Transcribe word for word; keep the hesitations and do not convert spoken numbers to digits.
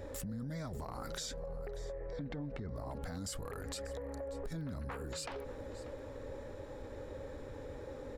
from your mailbox. And don't give out passwords, PIN numbers,